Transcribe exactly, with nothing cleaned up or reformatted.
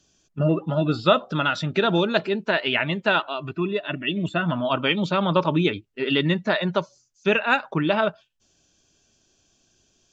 ما هو ما هو بالظبط، ما انا عشان كده بقول لك انت يعني انت بتقول لي أربعين مساهمه، ما هو أربعين مساهمه ده طبيعي، لان انت انت في فرقه كلها.